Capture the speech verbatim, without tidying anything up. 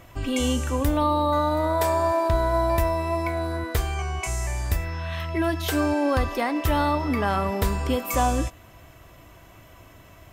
Piccolo lúa chua chán trâu lầu thiết sơ